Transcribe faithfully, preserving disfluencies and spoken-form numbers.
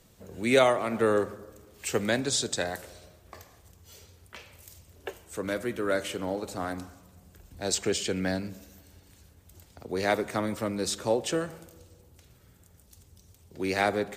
We are under tremendous attack from every direction all the time as Christian men. We have it coming from this culture. We have it